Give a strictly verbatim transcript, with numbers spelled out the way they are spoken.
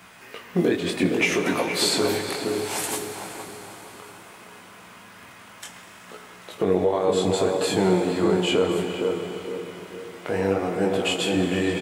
We may just do the triple six. It's been a while since I tuned the U H F band on a vintage T V.